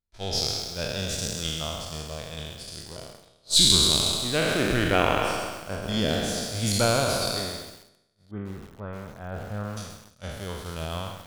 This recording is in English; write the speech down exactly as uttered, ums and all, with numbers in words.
Also, that instantly knocks me by enemies to the ground. Super fun. He's actually pretty balanced. Uh, yes, he's balanced. When playing as him, I feel for now,